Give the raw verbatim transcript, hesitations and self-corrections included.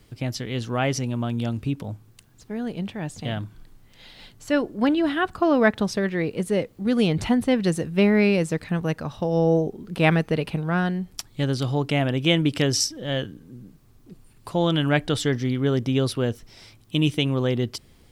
Cancer is rising among young people. It's really interesting. Yeah. So when you have colorectal surgery, is it really intensive? Does it vary? Is there kind of like a whole gamut that it can run? Yeah, there's a whole gamut. Again, because uh, colon and rectal surgery really deals with anything related